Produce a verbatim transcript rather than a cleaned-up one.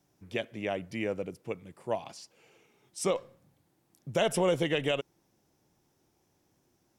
get the idea that it's putting across. So that's what I think I got